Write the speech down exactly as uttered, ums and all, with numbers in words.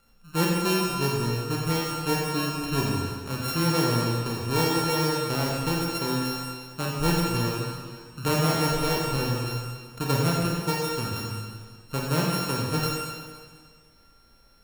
This is the British fifty-two, a theory of global baptism and wisdom that have affected to the hundred systems, the next of this